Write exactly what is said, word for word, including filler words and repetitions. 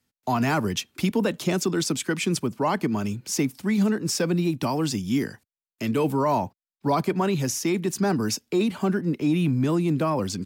On average, people that cancel their subscriptions with Rocket Money save three hundred seventy-eight dollars a year. And overall, Rocket Money has saved its members eight hundred eighty million dollars in